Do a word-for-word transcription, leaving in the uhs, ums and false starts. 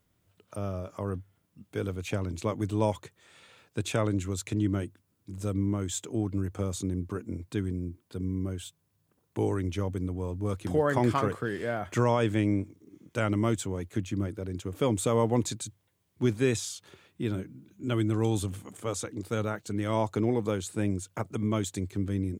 uh, are a bit of a challenge. Like with Locke, the challenge was, can you make the most ordinary person in Britain doing the most boring job in the world, working Pouring with concrete, concrete yeah. driving down a motorway, could you make that into a film? So I wanted to, with this, you know, knowing the rules of first, second, third act and the arc and all of those things at the most inconvenient